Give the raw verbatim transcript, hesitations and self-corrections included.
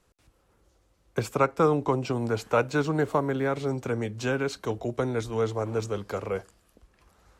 Es tracta d'un conjunt d'estatges unifamiliars entre mitgeres que ocupen les dues bandes del carrer.